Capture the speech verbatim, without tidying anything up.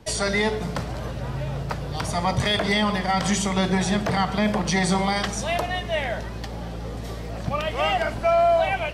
Solide. Alors, ça va très bien. On est rendu sur le deuxième tremplin pour Jason Lance.